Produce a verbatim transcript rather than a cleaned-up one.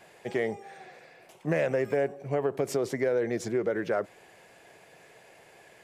thinking, man, they, they, whoever puts those together needs to do a better job.